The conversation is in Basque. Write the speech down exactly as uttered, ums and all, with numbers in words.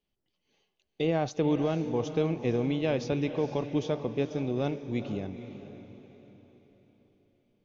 Ea asteburuan bostehun edo mila esaldiko corpusa kopiatzen dudan Wikian.